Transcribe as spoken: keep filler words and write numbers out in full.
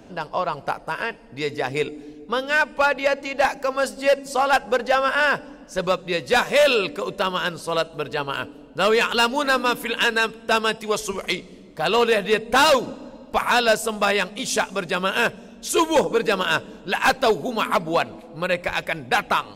Dan orang tak taat, dia jahil. Mengapa dia tidak ke masjid salat berjamaah? Sebab dia jahil keutamaan salat berjamaah. Law ya'lamuna ma fil anamati was-subhi. Kalau dia dia tahu pahala sembahyang isyak berjamaah, subuh berjamaah, la atauhuma abwan, mereka akan datang